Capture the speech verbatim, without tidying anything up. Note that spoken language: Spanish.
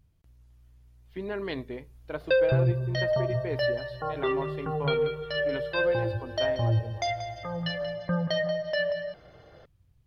Finalmente, tras superar distintas peripecias, el amor se impone y los jóvenes contraen matrimonio.